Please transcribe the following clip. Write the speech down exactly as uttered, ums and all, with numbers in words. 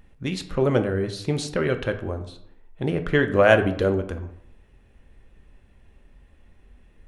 These preliminaries seemed stereotyped ones, and he appeared glad to be done with them.